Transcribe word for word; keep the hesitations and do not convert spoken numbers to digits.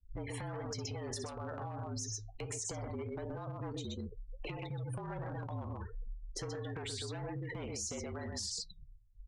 They fell into tears while her arms, extended but not rigid, kept him far enough off to let her surrendered face say the rest.